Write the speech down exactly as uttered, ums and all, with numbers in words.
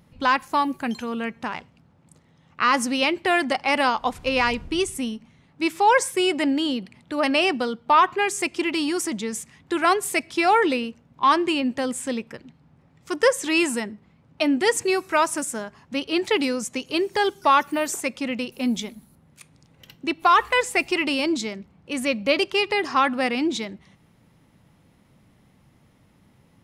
platform controller tile. As we enter the era of A I P C, we foresee the need to enable partner security usages to run securely on the Intel silicon. For this reason, in this new processor, we introduce the Intel Partner Security Engine. The Partner Security Engine is a dedicated hardware engine